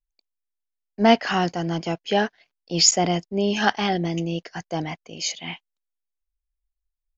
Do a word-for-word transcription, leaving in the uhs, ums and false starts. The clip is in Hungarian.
Meghalt a nagyapja, és szeretné, ha elmennék a temetésre.